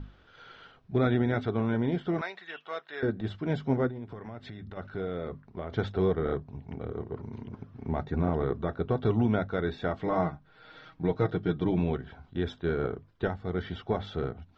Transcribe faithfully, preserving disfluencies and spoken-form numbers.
Bună dimineața, domnule ministru. Înainte de toate, dispuneți cumva de informații dacă la această oră matinală, dacă toată lumea care se afla blocată pe drumuri este teafără și scoasă